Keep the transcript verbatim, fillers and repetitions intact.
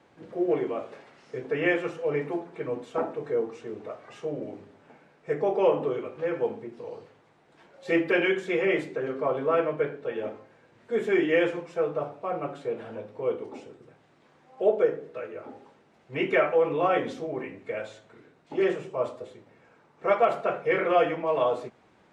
kuulivat, että Jeesus oli tukkinut saddukeuksilta suun, he kokoontuivat neuvonpitoon. Sitten yksi heistä, joka oli lainopettaja, kysyi Jeesukselta pannakseen hänet koetukselle: Opettaja, mikä on lain suurin käsky? Jeesus vastasi: rakasta Herraa Jumalaasi